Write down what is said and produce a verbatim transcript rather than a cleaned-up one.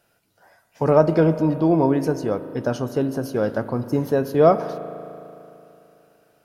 Horregatik egiten ditugu mobilizazioak, eta sozializazioa eta kontzientziazioa sustatzen dugu.